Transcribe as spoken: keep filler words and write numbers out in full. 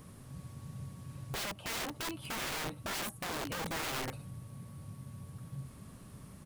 It can't be cured, must be endured.